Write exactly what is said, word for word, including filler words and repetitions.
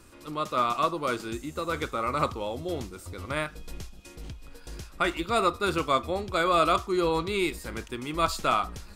またアドバイスいただけたらなとは思うんですけどね。はい、いかがだったでしょうか。今回は落葉に攻めてみました。